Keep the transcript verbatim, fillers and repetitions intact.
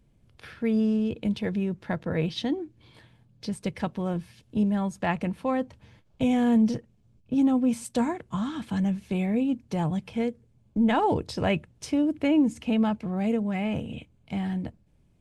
pre-interview preparation, just a couple of emails back and forth. And, you know, we start off on a very delicate note, like two things came up right away. And